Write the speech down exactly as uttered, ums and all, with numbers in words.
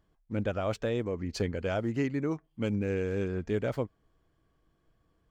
Men der er også dage, hvor vi tænker, det er vi ikke helt endnu, men øh, det er jo derfor,